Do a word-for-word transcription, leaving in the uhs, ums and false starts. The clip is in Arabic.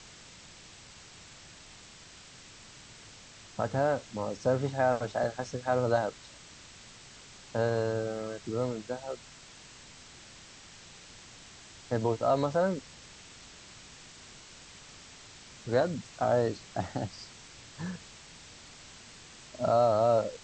فاكهة، ما هو السبب مفيش حاجة، مش عارف، حاسس إن في حاجة لونها دهب. أه... تبقى من الذهب. البرتقال مثلا. بجد عايش عايش. اه اه